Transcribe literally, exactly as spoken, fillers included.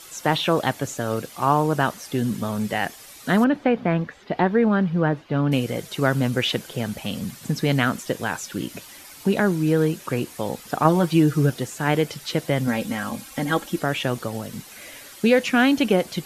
special episode all about student loan debt. I want to say thanks to everyone who has donated to our membership campaign since we announced it last week. We are really grateful to all of you who have decided to chip in right now and help keep our show going. We are trying to get to